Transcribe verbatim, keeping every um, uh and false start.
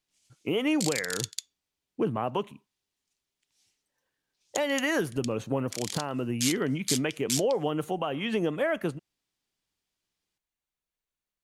anywhere with MyBookie. And it is the most wonderful time of the year, and you can make it more wonderful by using America's